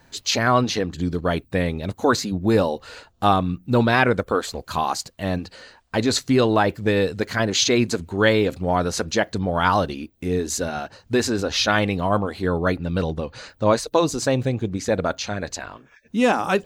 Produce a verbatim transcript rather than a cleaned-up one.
to challenge him to do the right thing. And of course he will, um, no matter the personal cost. And I just feel like the the kind of shades of gray of noir, the subjective morality, is uh, this is a shining armor here right in the middle, though. Though I suppose the same thing could be said about Chinatown. Yeah, I,